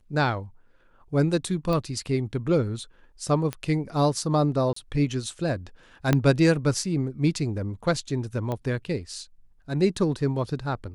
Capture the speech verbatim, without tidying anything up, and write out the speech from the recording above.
Now, when the two parties came to blows, some of King Al-Samandal's pages fled, and Badr Basim, meeting them, questioned them of their case, and they told him what had happened.